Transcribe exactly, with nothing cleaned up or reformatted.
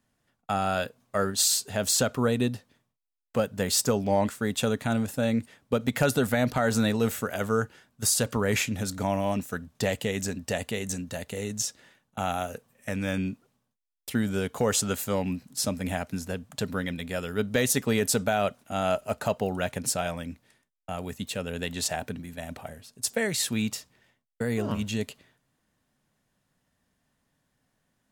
uh, are have separated, but they still long for each other, kind of a thing. But because they're vampires and they live forever, the separation has gone on for decades and decades and decades. Uh, and then through the course of the film, something happens that to bring them together. But basically, it's about uh, a couple reconciling uh, with each other. They just happen to be vampires. It's very sweet, very huh. elegiac.